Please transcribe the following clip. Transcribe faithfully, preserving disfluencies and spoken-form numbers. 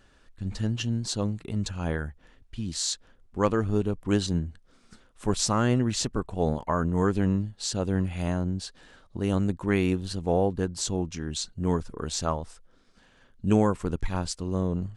Contention sunk entire, peace, brotherhood uprisen. For sign reciprocal our northern, southern hands lay on the graves of all dead soldiers, north or south. Nor for the past alone,